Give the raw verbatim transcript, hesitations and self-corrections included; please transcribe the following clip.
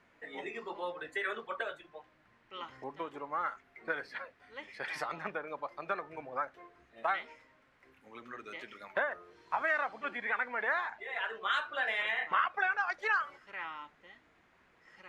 எதுக்கு இப்ப போக சரி வந்து பொட்டை வச்சிருப்போம் பொட்டு வச்சிருமா சரி சரி சந்தனம் தருங்கப்பா சந்தன குங்குமம் தான் தாங்க உங்களுக்கு முன்னாடி வச்சிட்டு இருக்கான் ஏய் அவன் யாரா பொட்டு வச்சிட்டு இருக்கான் எனக்கு முன்னாடி ஏய் அது மாப்பிளனே மாப்பிள ஏன்டா வைக்கிறான்